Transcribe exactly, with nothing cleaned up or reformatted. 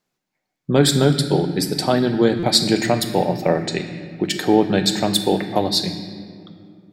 Most notable is the Tyne and Wear Passenger Transport Authority, which coordinates transport policy.